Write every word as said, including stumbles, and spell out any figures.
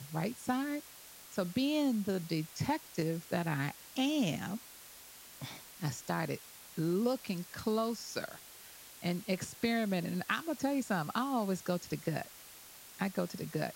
right side. So being the detective that I am, I started looking closer and experimenting. And I'm going to tell you something. I always go to the gut. I go to the gut.